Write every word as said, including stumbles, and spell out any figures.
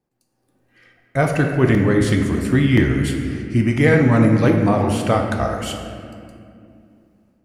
After quitting racing for three years, he began running late model stock cars.